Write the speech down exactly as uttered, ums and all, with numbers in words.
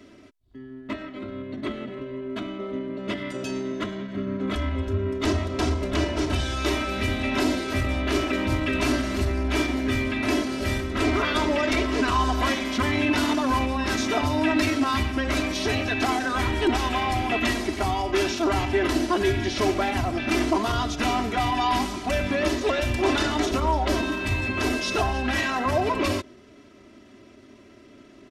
I need you so bad. My mind's done gone off. Flip it, flip, well now I'm stoned. Stone and rolling.